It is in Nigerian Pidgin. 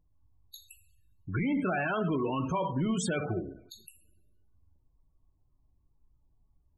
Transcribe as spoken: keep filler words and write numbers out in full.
Green triangle on top blue circle.